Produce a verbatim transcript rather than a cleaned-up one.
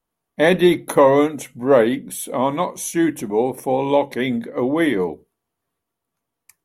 Eddy current brakes are not suitable for locking a wheel.